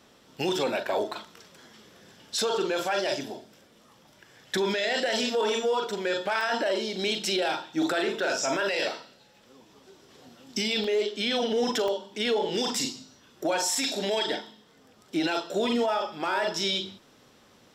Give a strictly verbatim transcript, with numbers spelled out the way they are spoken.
mtu anakauka. So tumefanya hivyo. Tumeenda hivyo hivyo, tumepanda hii miti ya eucalyptus samanera. Ime hiyo mto, hiyo mti kwa siku moja inakunywa maji